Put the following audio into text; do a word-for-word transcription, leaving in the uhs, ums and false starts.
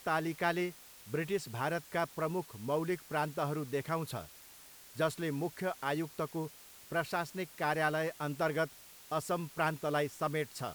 तालिकाले British भारतका प्रमुख मौलिक प्रान्तहरू देखाउँछ जसले मुख्य आयुक्तको प्रशासनिक कार्यालयअन्तर्गत असम प्रान्तलाई समेट्छ।